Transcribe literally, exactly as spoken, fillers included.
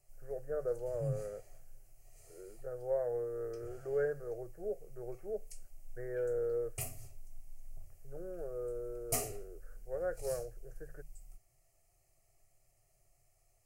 toujours bien d'avoir euh, euh, d'avoir euh, l'O M retour, de retour, mais euh, sinon, euh, voilà quoi, on, on sait ce que